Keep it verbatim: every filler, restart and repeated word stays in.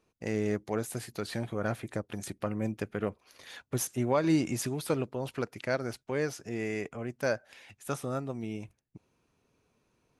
eh, por esta situación geográfica principalmente, pero pues igual y, y si gusta lo podemos platicar después. Eh, ahorita está sonando mi